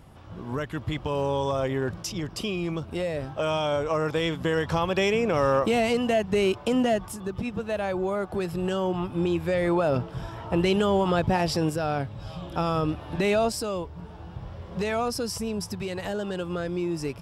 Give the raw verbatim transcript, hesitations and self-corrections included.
Record people, uh, your t your team, yeah, uh, are they very accommodating, or? Yeah, in that they, in that the people that I work with know me very well, and they know what my passions are. Um, they also, there also seems to be an element of my music